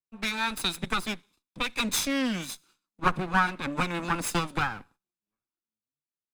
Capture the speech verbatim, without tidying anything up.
be answers because we pick and choose what we want and when we want to serve God.